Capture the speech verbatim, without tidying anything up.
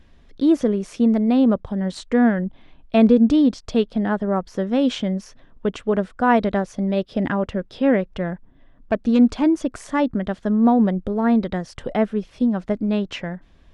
easily seen the name upon her stern, and indeed taken other observations which would have guided us in making out her character, but the intense excitement of the moment blinded us to everything of that nature.